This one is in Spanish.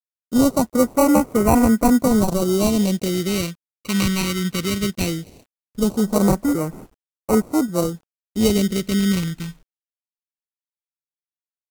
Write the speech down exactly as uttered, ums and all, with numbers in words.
y esas tres formas se darán tanto en la realidad de Montevideo como en la del interior del país: los informativos, el fútbol y el entretenimiento.